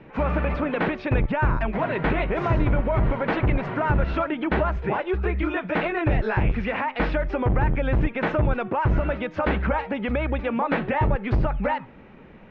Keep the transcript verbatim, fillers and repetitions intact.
Crossing between the bitch and the guy, and what a dick. It might even work for a chicken that's fly, but shorty, you busted. Why you think you live the internet life? Cause your hat and shirts are miraculous, seeking someone to buy some of your tummy crap that you made with your mom and dad while you suck rap.